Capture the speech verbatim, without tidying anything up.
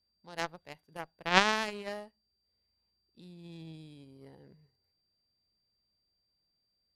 morava perto da praia e